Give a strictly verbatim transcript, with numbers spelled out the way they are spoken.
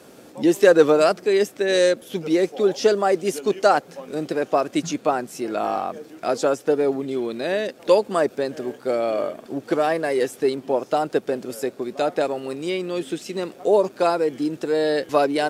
Este adevărat că este subiectul cel mai discutat între participanții la această reuniune, tocmai pentru că Ucraina este importantă pentru securitatea României. Noi susținem oricare dintre variante